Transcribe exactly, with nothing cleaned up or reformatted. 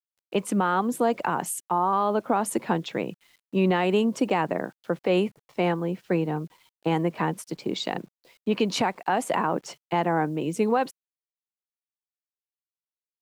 It's moms like us all across the country uniting together for faith, family, freedom, and the Constitution. You can check us out at our amazing website.